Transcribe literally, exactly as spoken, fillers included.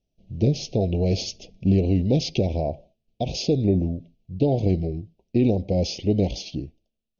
D'est en ouest, les rues Mascara, Arsène-le-Loup, Dan Raymond et l'impasse Le Mercier.